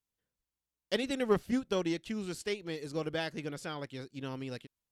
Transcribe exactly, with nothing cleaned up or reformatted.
Anything to refute, though, the accuser's statement is automatically going to sound like, you're, you know what I mean, like